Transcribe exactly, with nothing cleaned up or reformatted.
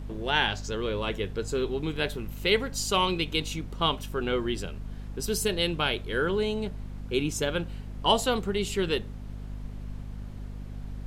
blast because I really like it. But so we'll move to the next one. Favorite song that gets you pumped for no reason. This was sent in by Erling eighty-seven. Also, I'm pretty sure that